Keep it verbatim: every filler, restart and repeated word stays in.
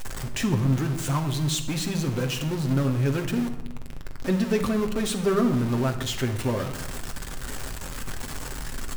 Two hundred thousand species of vegetables known hitherto? And did they claim a place of their own in the lacustrine flora?